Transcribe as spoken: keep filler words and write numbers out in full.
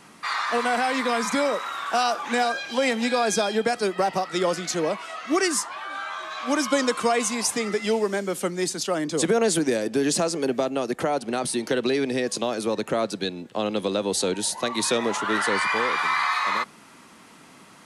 I don't know how you guys do it. Uh, now, Liam, you guys, uh, you're about to wrap up the Aussie tour. What is... What has been the craziest thing that you'll remember from this Australian tour? To be honest with you, there just hasn't been a bad night. The crowd's been absolutely incredible. Even here tonight as well, the crowds have been on another level. So just thank you so much for being so supportive.